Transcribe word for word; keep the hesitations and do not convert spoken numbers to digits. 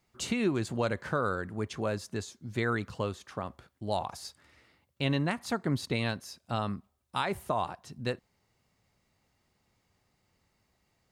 Two is what occurred, which was this very close Trump loss. And in that circumstance, um, I thought that